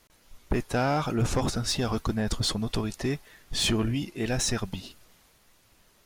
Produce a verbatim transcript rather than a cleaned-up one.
Petar le force ainsi à reconnaître son autorité sur lui et la Serbie.